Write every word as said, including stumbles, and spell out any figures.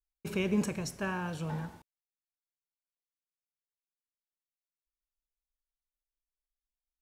fer dins aquesta zona.